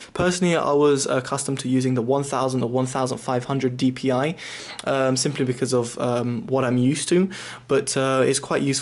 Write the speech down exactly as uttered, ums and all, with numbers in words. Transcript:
Personally, I was accustomed to using the one thousand or one thousand five hundred D P I um, simply because of um, what I'm used to, but uh, it's quite useful